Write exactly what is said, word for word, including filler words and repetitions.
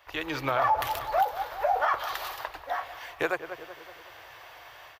Я не знаю. Я так...